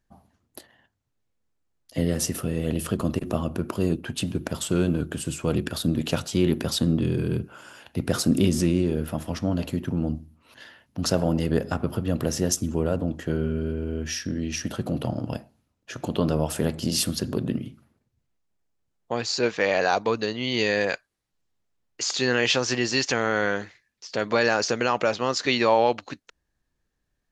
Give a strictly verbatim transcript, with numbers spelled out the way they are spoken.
Elle est assez fré- elle est fréquentée par à peu près tout type de personnes, que ce soit les personnes de quartier, les personnes de, les personnes aisées. euh, Enfin, franchement, on accueille tout le monde. Donc ça va, on est à peu près bien placé à ce niveau-là. Donc euh, je suis, je suis très content en vrai. Je suis content d'avoir fait l'acquisition de cette boîte de nuit. Ouais, ça fait la boîte de nuit. Euh, si tu es dans les Champs-Élysées, c'est un, c'est un bel, c'est un bel emplacement. En tout cas, il doit y avoir beaucoup de